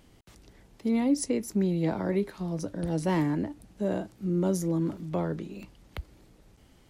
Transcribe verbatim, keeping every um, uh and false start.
The United States media already calls Razan the Muslim Barbie.